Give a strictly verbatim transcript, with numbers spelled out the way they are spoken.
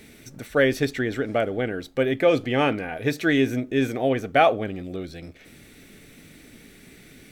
the phrase history is written by the winners, but it goes beyond that. History isn't isn't always about winning and losing.